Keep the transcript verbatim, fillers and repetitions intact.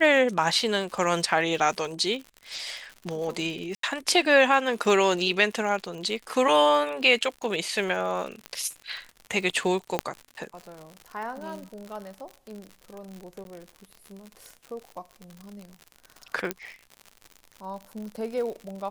차를 마시는 그런 자리라든지, 뭐 어디 산책을 하는 그런 이벤트라든지, 그런 게 조금 있으면 되게 좋을 것 같아. 맞아요. 다양한 음, 공간에서 이- 그런 모습을 볼 수 있으면 좋을 것 같기는 하네요. 그, 아, 궁- 되게 오- 뭔가